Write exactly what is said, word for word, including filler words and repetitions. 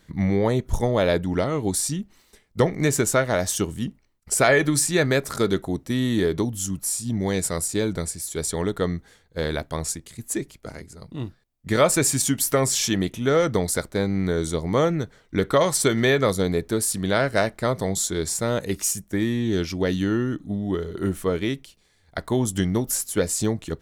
moins prompt à la douleur aussi, donc nécessaire à la survie. Ça aide aussi à mettre de côté d'autres outils moins essentiels dans ces situations-là, comme euh, la pensée critique, par exemple. Mm. Grâce à ces substances chimiques-là, dont certaines hormones, le corps se met dans un état similaire à quand on se sent excité, joyeux ou euh, euphorique à cause d'une autre situation qui a